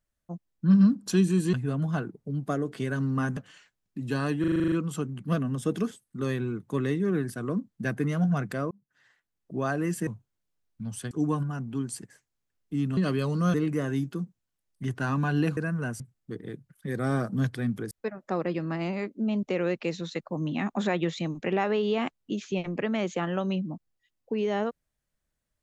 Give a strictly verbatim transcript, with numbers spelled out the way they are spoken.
Ujú, sí, sí, sí. Nos íbamos a un palo que era más. Ya yo, yo no soy- bueno, nosotros, lo del colegio, el salón, ya teníamos marcado cuál es el, no sé, uvas más dulces. Y no, y había uno delgadito y estaba más lejos, eran las, eh, era nuestra impresión. Pero hasta ahora yo me, me entero de que eso se comía. O sea, yo siempre la veía y siempre me decían lo mismo. Cuidado